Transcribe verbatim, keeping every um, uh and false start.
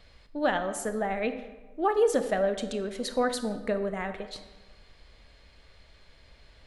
"Well," said Larry, "what is a fellow to do if his horse won't go without it?"